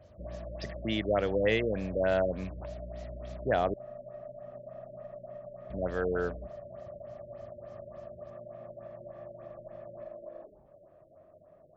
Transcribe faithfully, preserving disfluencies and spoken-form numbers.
succeed right away, and um, yeah, never.